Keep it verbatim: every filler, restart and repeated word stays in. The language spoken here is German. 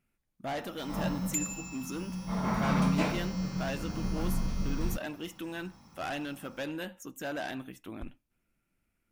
Weitere interne Zielgruppen sind lokale Medien, Reisebüros, Bildungseinrichtungen, Vereine und Verbände, soziale Einrichtungen.